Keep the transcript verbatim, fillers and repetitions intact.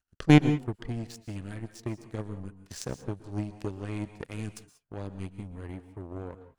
Pleading for peace, the United States government deceptively delayed to answer while making ready for war.